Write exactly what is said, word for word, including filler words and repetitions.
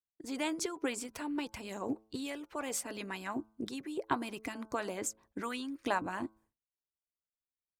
जिदाइनजौ ब्रैजिथाम मायथाइयाव इयेल फरायसालिमायाव गिबि आमेरिकान कलेज रयिं क्लाबआ